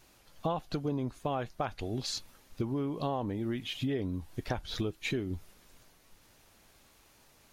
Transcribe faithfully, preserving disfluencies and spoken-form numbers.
After winning five battles, the Wu army reached Ying, the capital of Chu.